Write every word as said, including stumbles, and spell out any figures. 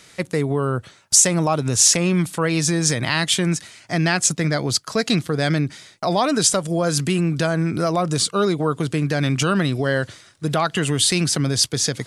If they were saying a lot of the same phrases and actions, and that's the thing that was clicking for them. And a lot of this stuff was being done, a lot of this early work was being done in Germany, where the doctors were seeing some of this specific